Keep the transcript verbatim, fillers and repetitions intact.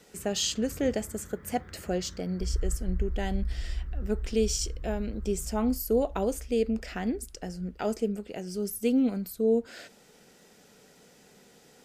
Dieser Schlüssel, dass das Rezept vollständig ist und du dann wirklich ähm, die Songs so ausleben kannst, also mit Ausleben wirklich, also so singen und so